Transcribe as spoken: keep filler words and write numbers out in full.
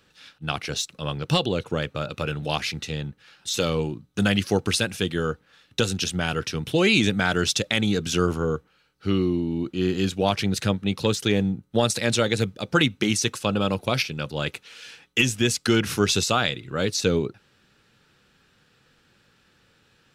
not just among the public, right, but but in Washington. So the ninety-four percent figure doesn't just matter to employees. It matters to any observer who is watching this company closely and wants to answer, I guess, a, a pretty basic fundamental question of like, is this good for society, right? So